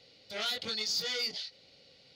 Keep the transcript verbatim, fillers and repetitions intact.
Right when he says